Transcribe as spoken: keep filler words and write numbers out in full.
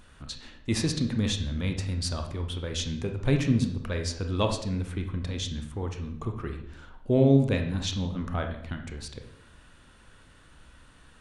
The Assistant Commissioner made to himself the observation that the patrons of the place had lost in the frequentation of fraudulent cookery all their national and private characteristic.